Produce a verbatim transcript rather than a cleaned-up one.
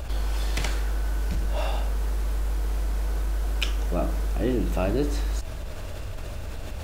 Well, I didn't find it.